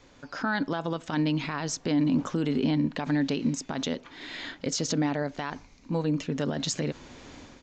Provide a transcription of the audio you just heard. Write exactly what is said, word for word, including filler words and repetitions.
Our current level of funding has been included in Governor Dayton's budget. It's just a matter of that moving through the legislative.